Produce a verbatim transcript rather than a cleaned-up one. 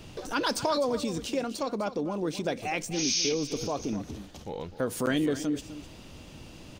I'm not talking about when she's a kid. I'm talking about the one where she like accidentally kills the fucking her friend or some.